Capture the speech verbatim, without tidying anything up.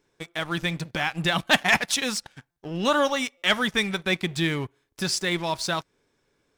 everything to batten down the hatches. Literally everything that they could do to stave off South